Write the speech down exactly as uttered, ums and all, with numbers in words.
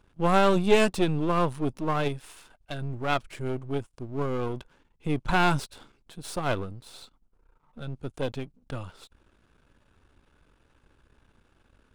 While yet in love with life and raptured with the world, he passed to silence and pathetic dust.